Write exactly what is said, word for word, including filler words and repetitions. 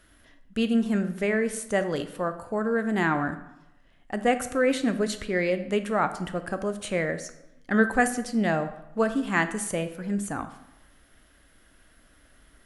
beating him very steadily for a quarter of an hour, at the expiration of which period they dropped into a couple of chairs and requested to know what he had to say for himself.